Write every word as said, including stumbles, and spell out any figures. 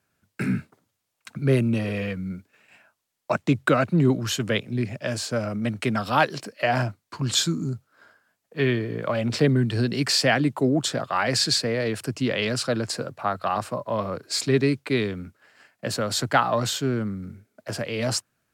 Men, øh, og det gør den jo usædvanligt. Altså, men generelt er politiet øh, og anklagemyndigheden ikke særlig gode til at rejse sager efter de æresrelaterede paragrafer, og slet ikke, øh, altså sågar også øh, altså æres